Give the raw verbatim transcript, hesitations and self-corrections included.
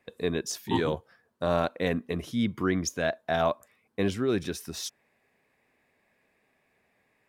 in its feel. Mm-hmm. Uh, and, and he brings that out, and is really just the